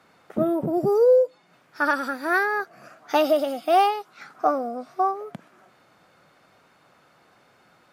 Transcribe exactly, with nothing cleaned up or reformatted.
Hoo hoo hoo, ha ha ha, hey hey hey hey, ho ho.